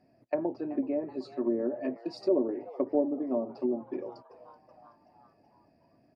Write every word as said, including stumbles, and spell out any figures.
Hamilton began his career at Distillery before moving on to Linfield.